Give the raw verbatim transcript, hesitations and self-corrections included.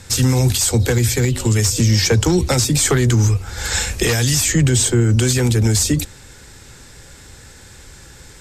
bâtiments qui sont périphériques aux vestiges du château, ainsi que sur les douves. Et à l'issue de ce deuxième diagnostic,